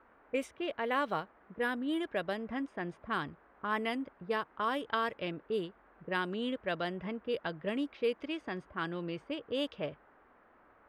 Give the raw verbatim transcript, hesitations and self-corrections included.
इसके अलावा ग्रामीण प्रबंधन संस्थान, आनंद या आई आर एम ए ग्रामीण प्रबंधन के अग्रणी क्षेत्रीय संस्थानों में से एक है।